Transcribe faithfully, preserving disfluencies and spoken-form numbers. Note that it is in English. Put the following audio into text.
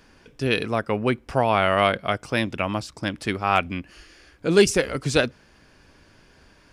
to, like a week prior, I, I clamped it. I must have clamped too hard, and at least because that,